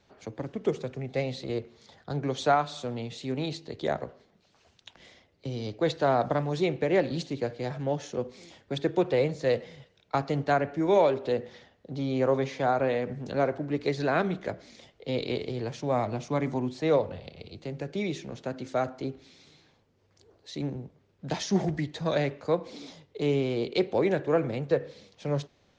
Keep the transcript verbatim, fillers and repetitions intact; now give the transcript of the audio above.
soprattutto statunitensi e anglosassoni, sioniste, chiaro. E questa bramosia imperialistica che ha mosso queste potenze a tentare più volte di rovesciare la Repubblica Islamica e, e, e la, sua, la sua rivoluzione. I tentativi sono stati fatti sin da subito, ecco, e, e poi naturalmente sono